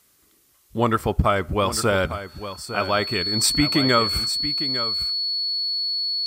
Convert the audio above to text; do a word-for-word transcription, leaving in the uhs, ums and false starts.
Wonderful pipe, well Wonderful said. Pipe, well said. I like it. And speaking like of, it. And speaking of,